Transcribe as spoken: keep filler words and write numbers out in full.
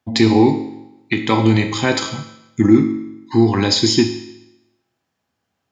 Antero est ordonné prêtre le pour la société.